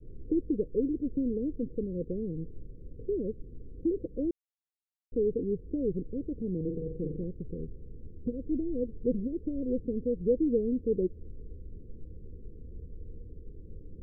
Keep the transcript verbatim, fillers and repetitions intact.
fifty to eighty percent less than similar brands. Plus, take all the that you save and overcome manufacturing practices. Pack your bag with high-quality essentials you'll be wearing for vacation.